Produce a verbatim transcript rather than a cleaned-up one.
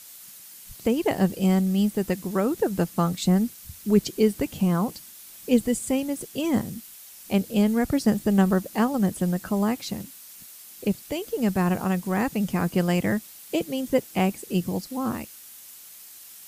Theta of n means that the growth of the function, which is the count, is the same as n, and n represents the number of elements in the collection. If thinking about it on a graphing calculator, it means that x equals y.